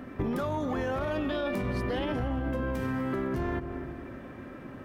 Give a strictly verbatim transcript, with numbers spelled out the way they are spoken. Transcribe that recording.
know we understand.